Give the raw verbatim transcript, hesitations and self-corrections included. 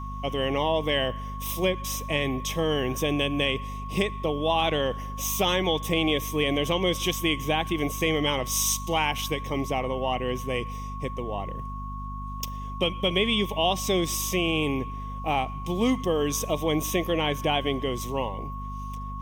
and all their flips and turns, and then they hit the water simultaneously, and there's almost just the exact even same amount of splash that comes out of the water as they hit the water. But but maybe you've also seen uh, bloopers of when synchronized diving goes wrong.